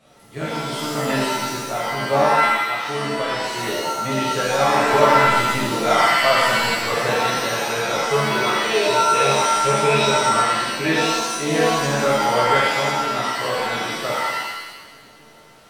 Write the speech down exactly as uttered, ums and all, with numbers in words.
Yo no costumo necessitar cuidar apoio para ser ministerial órgãos de divulgar passam no processo de interpretação de uma legislação, representação de preço e emenda a correção nas próximas estações.